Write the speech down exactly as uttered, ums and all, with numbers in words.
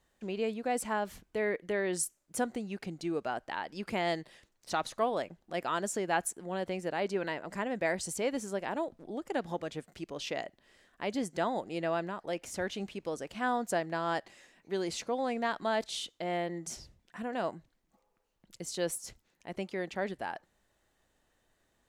media, you guys have, there, there's something you can do about that. You can stop scrolling. Like, honestly, that's one of the things that I do. And I, I'm kind of embarrassed to say this is like, I don't look at a whole bunch of people's shit. I just don't, you know, I'm not like searching people's accounts. I'm not really scrolling that much. And I don't know. It's just, I think you're in charge of that.